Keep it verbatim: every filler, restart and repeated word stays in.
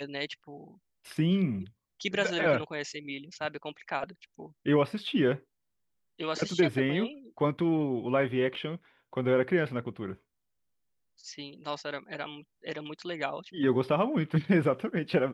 né? Tipo, Sim. que brasileiro que É, não conhece Emílio, sabe? É complicado. Tipo, eu assistia. eu Tanto o assistia desenho também, quanto o live action quando eu era criança na cultura. sim, nossa, era, era, mu- era muito legal, E eu tipo, gostava muito, exatamente. Era,